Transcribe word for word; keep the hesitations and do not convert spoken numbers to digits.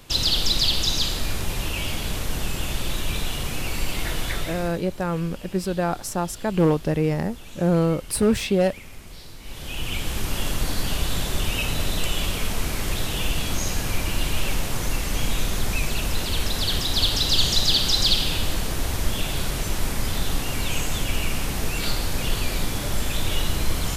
Je tam epizoda Sázka do loterie, což je